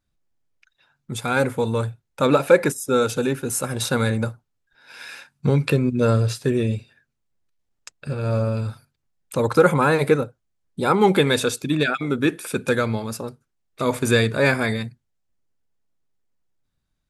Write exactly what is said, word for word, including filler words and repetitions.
مش عارف والله. طب لا، فاكس آه، شاليه في الساحل الشمالي ده. ممكن آه، اشتري ايه؟ آه... طب اقترح معايا كده. يا عم ممكن ماشي اشتري لي يا عم بيت في التجمع مثلا، او في زايد، اي حاجه يعني.